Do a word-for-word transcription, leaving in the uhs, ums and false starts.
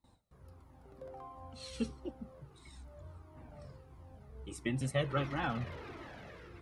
He spins his head right round.